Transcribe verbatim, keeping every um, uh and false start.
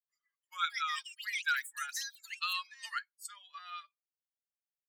But, uh, we digress. Um, alright, so, uh,